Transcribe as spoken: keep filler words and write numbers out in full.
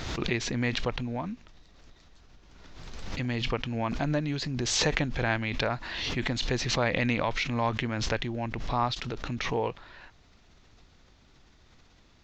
place image button one, image button one, and then using this second parameter you can specify any optional arguments that you want to pass to the control.